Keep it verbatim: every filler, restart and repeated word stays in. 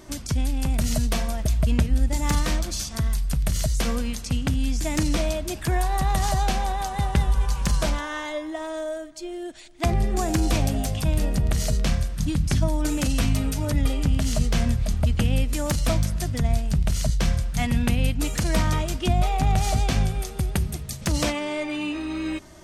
pretend, boy. You knew that I was shy, so you teased and made me cry. But I loved you. Then one day you came, you told me you were leaving. You gave your folks the blame and made me cry again.